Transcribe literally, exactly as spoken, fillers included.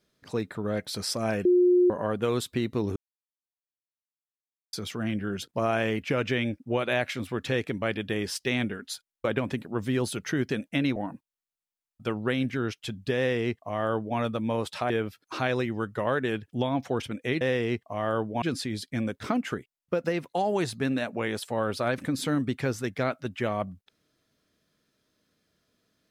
correct society are those people who Texas Rangers by judging what actions were taken by today's standards. I don't think it reveals the truth in any form. The Rangers today are one of the most high, highly regarded law enforcement agencies in the country. But they've always been that way as far as I'm concerned because they got the job